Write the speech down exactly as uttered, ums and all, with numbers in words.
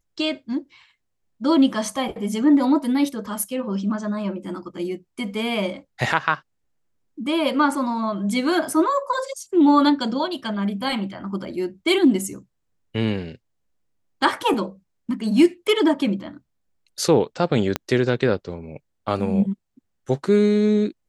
け、んどうにかしたいって自分で思ってない人を助けるほど暇じゃないよみたいなことは言ってて、へはは。で、まあその自分、その子自身もなんかどうにかなりたいみたいなことは言ってるんですよ。うん。だけど、なんか言ってるだけみたいな。そう、多分言ってるだけだと思う。あうの、ん。僕